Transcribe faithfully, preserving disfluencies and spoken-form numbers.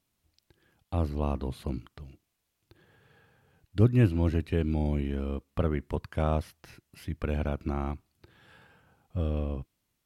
A zvládol som to. Dodnes môžete môj prvý podcast si prehrať na uh,